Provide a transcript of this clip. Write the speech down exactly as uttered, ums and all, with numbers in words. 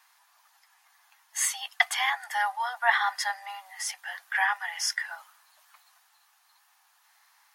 She attended Wolverhampton Municipal Grammar School.